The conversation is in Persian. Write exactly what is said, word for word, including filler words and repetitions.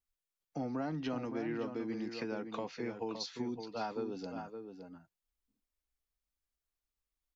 عمرا جان و بری را ببینید که در کافه هولز فود قهوه بزنند.